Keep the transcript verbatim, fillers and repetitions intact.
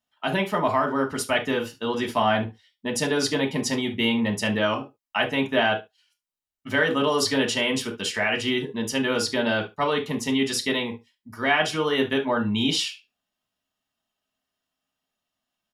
I think from a hardware perspective, it'll do fine. Nintendo is going to continue being Nintendo. I think that very little is going to change with the strategy. Nintendo is going to probably continue just getting gradually a bit more niche.